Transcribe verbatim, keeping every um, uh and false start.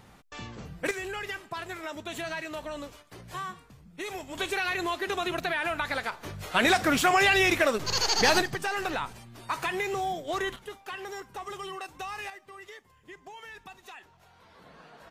എടി നിന്നോട് ഞാൻ പറഞ്ഞിട്ടുണ്ട മുത്തശ്ശിയുടെ കാര്യം നോക്കണമെന്ന്. ഈ മുത്തശ്ശിയുടെ കാര്യം നോക്കിയിട്ട് മതി ഇവിടുത്തെ വേല ഉണ്ടാക്കലക്ക. കണ്ണിലെ കൃഷ്ണമണിയാണ് ഈ ഇരിക്കണത്. വേദനിപ്പിച്ചാലുണ്ടല്ല ആ കണ്ണിന്ന് ഒരിറ്റു കണ്ണുനീർ കവിളുകളിലൂടെ ധാരയായിട്ട് ഒഴുകി ഈ ഭൂമിയിൽ പതിച്ചാൽ